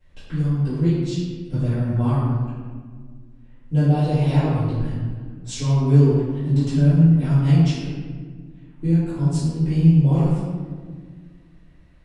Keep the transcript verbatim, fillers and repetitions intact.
beyond the reach of our environment. No matter how independent, strong-willed and determined our nature, we are constantly being modified.